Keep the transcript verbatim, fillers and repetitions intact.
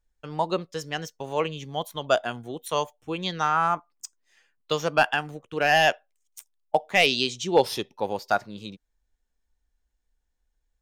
mogą te zmiany spowolnić mocno B M W, co wpłynie na to, że B M W, które okej, okay, jeździło szybko w ostatnich